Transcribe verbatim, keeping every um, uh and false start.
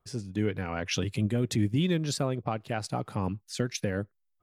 places to do it now, actually. You can go to the ninja selling podcast dot com, search there,